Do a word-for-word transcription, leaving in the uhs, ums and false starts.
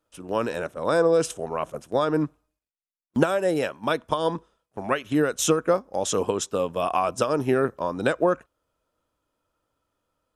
one N F L analyst, former offensive lineman. nine a.m., Mike Palm from right here at Circa, also host of uh, Odds On here on the network.